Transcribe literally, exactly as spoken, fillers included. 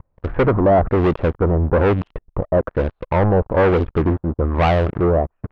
The fit of laughter which has been indulged to excess almost always produces a violent reaction.